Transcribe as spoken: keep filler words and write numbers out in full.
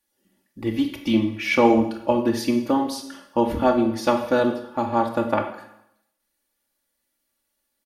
The victim showed all the symptoms of having suffered a heart attack.